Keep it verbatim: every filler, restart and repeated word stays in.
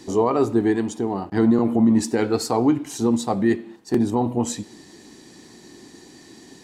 horas deveremos ter uma reunião com o Ministério da Saúde, precisamos saber se eles vão conseguir